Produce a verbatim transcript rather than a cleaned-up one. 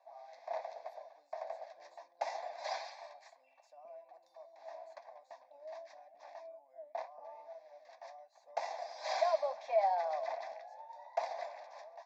Double kill.